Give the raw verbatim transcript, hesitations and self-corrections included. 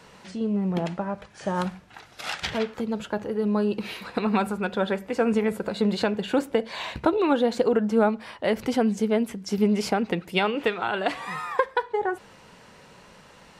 moja babcia. Tutaj na przykład moi, moja mama zaznaczyła, że jest tysiąc dziewięćset osiemdziesiąty szósty, pomimo że ja się urodziłam w tysiąc dziewięćset dziewięćdziesiątym piątym, ale teraz